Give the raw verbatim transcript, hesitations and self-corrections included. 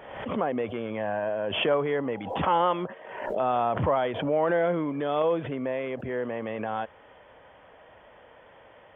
Somebody making a show here, maybe Tom uh, Price Warner, who knows? He may appear, may, may not.